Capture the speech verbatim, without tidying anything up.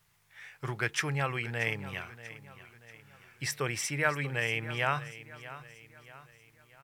Rugăciunea lui Neemia. Istorisirea lui Neemia